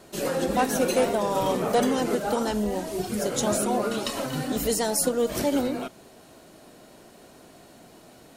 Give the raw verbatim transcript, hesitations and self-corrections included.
Je crois que c'était dans Donne-moi un peu de ton amour. Cette chanson, oui. Il faisait un solo très long.